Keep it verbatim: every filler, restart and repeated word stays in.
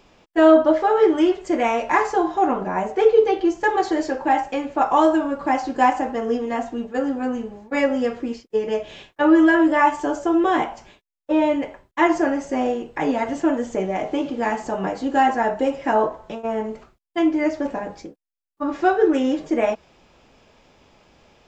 So before we leave today, also, hold on guys, thank you, thank you so much for this request and for all the requests you guys have been leaving us. We really, really, really appreciate it. And we love you guys so, so much. And I just want to say, yeah, I just wanted to say that. Thank you guys so much. You guys are a big help and couldn't do this without you. But before we leave today,